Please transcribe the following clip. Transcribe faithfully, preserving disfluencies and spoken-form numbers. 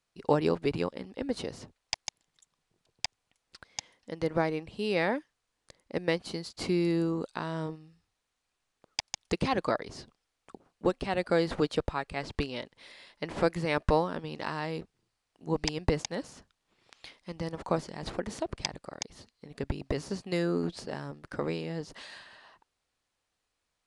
audio, video, and images. And then right in here, it mentions to um, the categories. What categories would your podcast be in? And for example, I mean, I will be in business. And then, of course, it asks for the subcategories. And it could be business news, um, careers,